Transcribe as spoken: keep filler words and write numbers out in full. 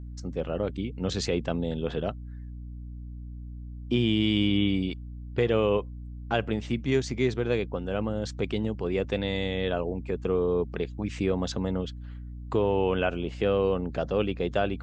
bastante raro aquí. No sé si ahí también lo será. Y... Pero al principio sí que es verdad que cuando era más pequeño podía tener algún que otro prejuicio más o menos con la religión católica y tal, y